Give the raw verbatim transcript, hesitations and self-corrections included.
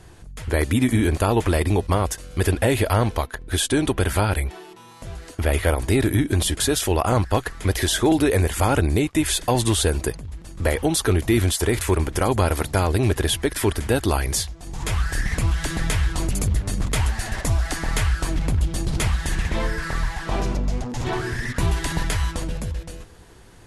Wij bieden u een taalopleiding op maat, met een eigen aanpak, gesteund op ervaring. Wij garanderen u een succesvolle aanpak met geschoolde en ervaren natives als docenten. Bij ons kan u tevens terecht voor een betrouwbare vertaling met respect voor de deadlines.